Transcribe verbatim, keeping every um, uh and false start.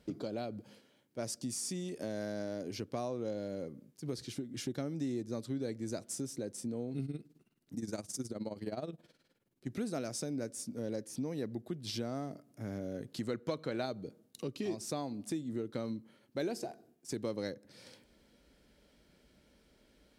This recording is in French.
des collabs. Parce qu'ici, euh, je parle... Euh, tu sais, parce que je fais, je fais quand même des, des entrevues avec des artistes latinos, mm-hmm. des artistes de Montréal. Puis plus dans la scène lati- euh, latino, il y a beaucoup de gens euh, qui veulent pas collab okay. ensemble. Tu sais, ils veulent comme... Ben là, ça, c'est pas vrai.